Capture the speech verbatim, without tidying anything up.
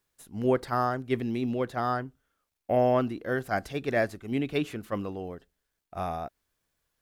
more time, giving me more time on the earth. I take it as a communication from the Lord. Uh,